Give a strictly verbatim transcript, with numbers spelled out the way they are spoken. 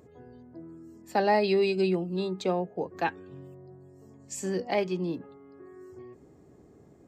撒拉有一个佣人叫火嘎，是埃及人。